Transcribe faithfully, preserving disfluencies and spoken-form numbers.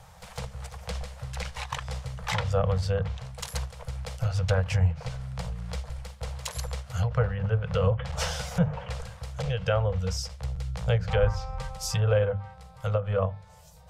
Oh, that was it. That was a bad dream. I hope I relive it though. I'm gonna download this. Thanks guys. See you later. I love you all.